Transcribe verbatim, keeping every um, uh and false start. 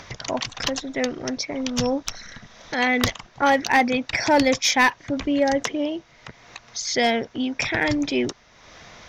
off because I don't want it anymore. And I've added colour chat for V I P, so you can do